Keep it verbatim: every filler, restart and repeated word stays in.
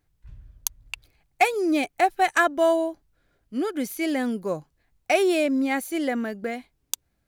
Enye eƒe abɔwo, nuɖusi le ŋgɔ eye miasi le megbe.